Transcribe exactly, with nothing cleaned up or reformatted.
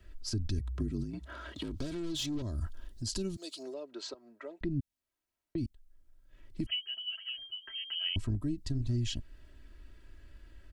said Dick brutally. "You're better as you are, instead of making love to some drunken street." He from great temptation.